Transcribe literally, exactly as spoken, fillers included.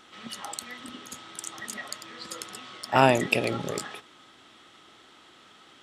I'm getting raped.